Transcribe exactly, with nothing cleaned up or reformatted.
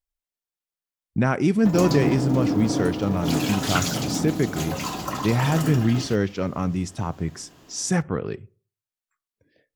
Now, even though there isn't much research done on detox specifically, there has been research on, on these topics separately.